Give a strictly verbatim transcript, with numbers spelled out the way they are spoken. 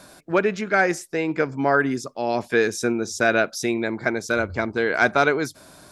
What did you guys think of Marty's office and the setup, seeing them kind of set up camp there? I thought it was